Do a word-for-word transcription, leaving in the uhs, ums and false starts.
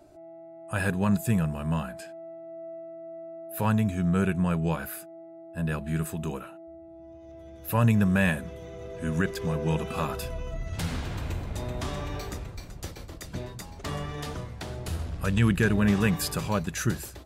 I had one thing on my mind: finding who murdered my wife and our beautiful daughter. Finding the man who ripped my world apart. I knew he'd go to any lengths to hide the truth,